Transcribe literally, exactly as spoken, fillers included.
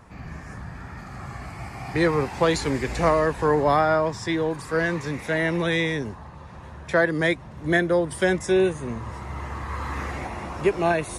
be able to play some guitar for a while, see old friends and family, and try to make mend old fences and get my